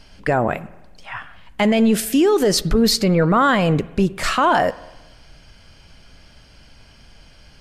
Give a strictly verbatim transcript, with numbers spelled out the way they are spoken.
going. Yeah. And then you feel this boost in your mind because